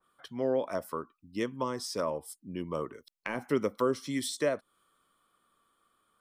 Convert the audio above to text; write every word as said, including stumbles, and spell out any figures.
moral effort, give myself new motives. After the first few steps,